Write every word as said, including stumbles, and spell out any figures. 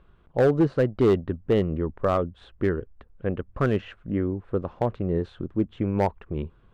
All this I did to bend your proud spirit, and to punish you for the haughtiness with which you mocked me.